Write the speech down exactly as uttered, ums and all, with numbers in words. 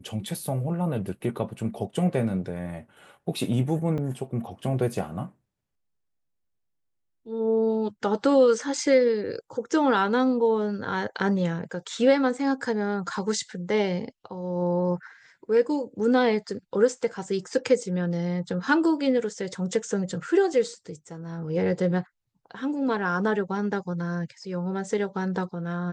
정체성 혼란을 느낄까 봐 좀 걱정되는데 혹시 이 부분 조금 걱정되지 않아? 어 나도 사실 걱정을 안 한 건 아 아니야. 그러니까 기회만 생각하면 가고 싶은데 어 외국 문화에 좀 어렸을 때 가서 익숙해지면은 좀 한국인으로서의 정체성이 좀 흐려질 수도 있잖아. 뭐 예를 들면 한국말을 안 하려고 한다거나 계속 영어만 쓰려고 한다거나